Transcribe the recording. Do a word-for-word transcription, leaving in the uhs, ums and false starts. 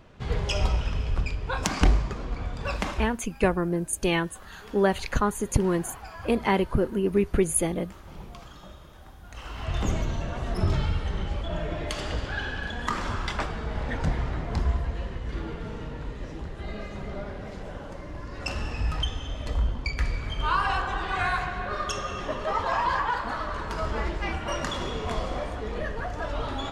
Anti-government stance left constituents inadequately represented.